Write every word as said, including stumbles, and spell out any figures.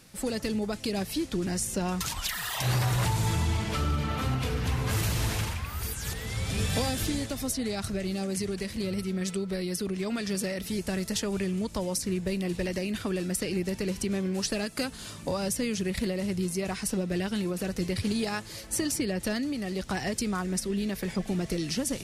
فولة المبكرة في تونس. وفي تفاصيل أخبارنا، وزير الداخلية الهادي مجدوب يزور اليوم الجزائر في إطار التشاور المتواصل بين البلدين حول المسائل ذات الاهتمام المشترك، وسيجري خلال هذه الزيارة حسب بلاغ لوزارة الداخلية سلسلة من اللقاءات مع المسؤولين في الحكومة الجزائرية.